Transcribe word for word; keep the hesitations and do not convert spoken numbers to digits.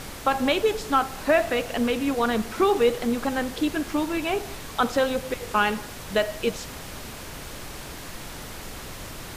but maybe it's not perfect and maybe you want to improve it, and you can then keep improving it until you find that it's